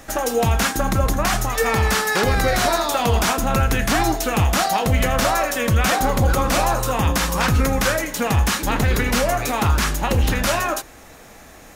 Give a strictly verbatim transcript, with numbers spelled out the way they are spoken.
So what? It's a blood rapper. When we come down, hotter than the future. And we are riding like a Coca-Cola. A true danger, a heavy worker. How she does?